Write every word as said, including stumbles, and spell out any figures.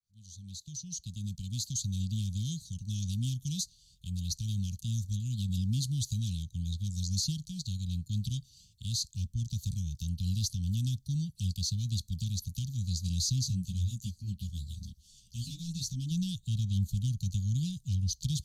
Los amistosos que tiene previstos en el día de hoy, jornada de miércoles, en el Estadio Martínez Valero y en el mismo escenario, con las gradas desiertas, ya que el encuentro es a puerta cerrada, tanto el de esta mañana como el que se va a disputar esta tarde desde las seis ante el Athletic Club Torrellano. El rival de esta mañana era de inferior categoría a los tres